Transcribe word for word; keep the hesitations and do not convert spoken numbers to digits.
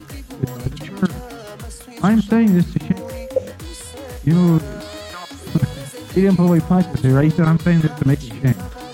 I'm saying this to change. You know, he didn't put away punches here, right? He said, I'm saying this to make you change.